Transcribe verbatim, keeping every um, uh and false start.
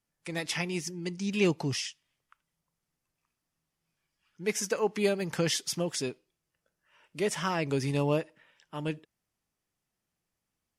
Kena Chinese Medilio Kush. Mixes the opium and Kush, smokes it. Gets high and goes, you know what? I'm a,